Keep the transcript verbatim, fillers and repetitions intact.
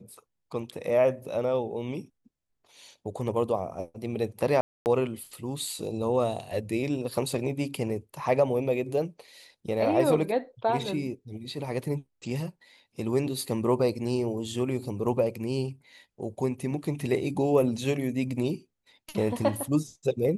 كنت قاعد انا وامي، وكنا برضو قاعدين بنتريق على حوار الفلوس، اللي هو قد ايه الخمسة جنيه دي كانت حاجة مهمة جدا. يعني انا عايز ايوه اقول لك، بجد فعلا. ماشي ماشي الحاجات اللي انت فيها. الويندوز كان بربع جنيه، والجوليو كان بربع جنيه، وكنت ممكن تلاقي جوه الجوليو دي جنيه. كانت الفلوس زمان